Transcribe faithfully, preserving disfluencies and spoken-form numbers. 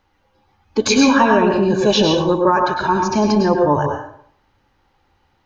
The two high-ranking officials were brought to Constantinople.